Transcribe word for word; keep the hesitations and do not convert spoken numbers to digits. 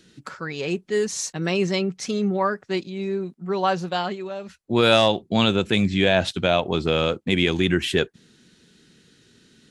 create this amazing teamwork that you realize the value of? Well, one of the things you asked about was a maybe a leadership